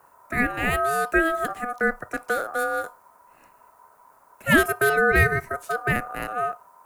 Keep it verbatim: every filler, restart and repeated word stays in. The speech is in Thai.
ตอนหน้านี้ก็ยังเห็นทำตัวปกติดีใครจะไปรู้เลยว่าเขาคิดแบบนั้น